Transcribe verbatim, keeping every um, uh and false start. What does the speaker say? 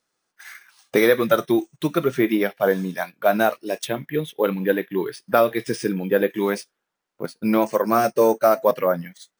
Te quería preguntar tú, ¿tú qué preferirías para el Milan? ¿Ganar la Champions o el Mundial de Clubes? Dado que este es el Mundial de Clubes, pues nuevo formato cada cuatro años.